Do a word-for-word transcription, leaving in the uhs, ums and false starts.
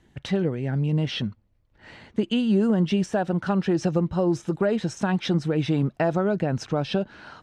artillery ammunition. The E U and G seven countries have imposed the greatest sanctions regime ever against Russia,